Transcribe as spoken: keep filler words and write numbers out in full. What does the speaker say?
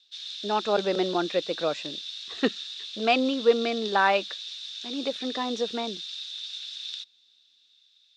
Not all women want Hrithik Roshan. Many women like many different kinds of men.